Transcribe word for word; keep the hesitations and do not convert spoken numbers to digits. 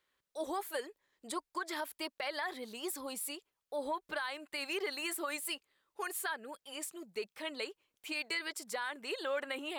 ਉਹ ਫ਼ਿਲਮ ਜੋ ਕੁੱਝ ਹਫ਼ਤੇ ਪਹਿਲਾਂ ਰਿਲੀਜ਼ ਹੋਈ ਸੀ, ਉਹ ਪ੍ਰਾਈਮ 'ਤੇ ਵੀ ਰਿਲੀਜ਼ ਹੋਈ ਸੀ! ਹੁਣ ਸਾਨੂੰ ਇਸ ਨੂੰ ਦੇਖਣ ਲਈ ਥੀਏਟਰ ਵਿੱਚ ਜਾਣ ਦੀ ਲੋੜ ਨਹੀਂ ਹੈ!